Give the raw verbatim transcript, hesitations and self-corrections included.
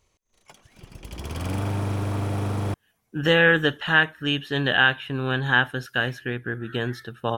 There, the pack leaps into action when half a skyscraper begins to fall.